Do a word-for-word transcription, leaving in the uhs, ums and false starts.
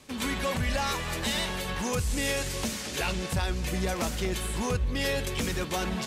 We gorilla, eh? Good mate. Long time we are rocket. Good mate. Give me the one.